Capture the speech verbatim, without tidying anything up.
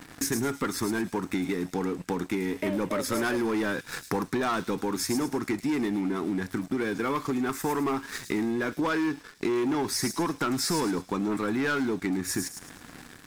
no es personal porque por, porque en lo personal voy a por plato, por sino porque tienen una, una estructura de trabajo y una forma en la cual eh, no se cortan solos, cuando en realidad lo que necesitan